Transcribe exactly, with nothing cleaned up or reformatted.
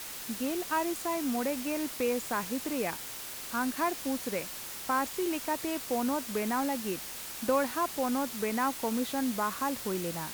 ᱜᱮᱞᱟᱨᱮᱥᱟᱭ ᱢᱚᱲᱮᱜᱮᱞ ᱯᱮ ᱥᱟᱹᱦᱤᱛ ᱨᱮᱭᱟᱜ ᱟᱜᱷᱟᱲᱼᱯᱩᱥ ᱨᱮ ᱯᱟᱹᱨᱥᱤ ᱞᱮᱠᱟᱛᱮ ᱯᱚᱱᱚᱛ ᱵᱮᱱᱟᱣ ᱞᱟᱹᱜᱤᱫ ᱫᱚᱲᱦᱟ ᱯᱚᱱᱚᱛ ᱵᱮᱱᱟᱣ ᱠᱚᱢᱤᱥᱚᱱ ᱵᱟᱦᱟᱞ ᱦᱩᱭ ᱞᱮᱱᱟ ᱾